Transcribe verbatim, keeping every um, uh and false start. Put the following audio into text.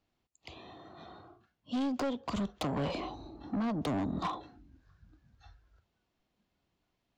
Игорь Крутой. Мадонна.